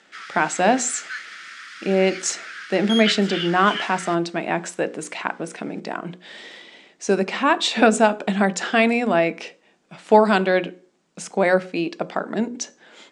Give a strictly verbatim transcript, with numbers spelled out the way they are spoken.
process, it the information did not pass on to my ex that this cat was coming down. So the cat shows up in our tiny, like four hundred square feet apartment.